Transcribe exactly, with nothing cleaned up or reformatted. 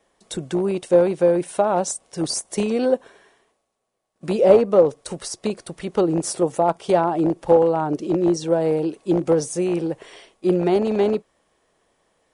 to do it very, very fast, to still be able to speak to people in Slovakia, in Poland, in Israel, in Brazil, in many, many